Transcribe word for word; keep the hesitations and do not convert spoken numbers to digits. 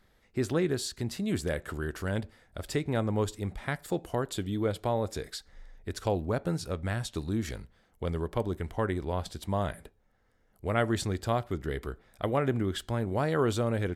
His latest continues that career trend of taking on the most impactful parts of U S politics. It's called Weapons of Mass Delusion, when the Republican Party lost its mind. When I recently talked with Draper, I wanted him to explain why Arizona had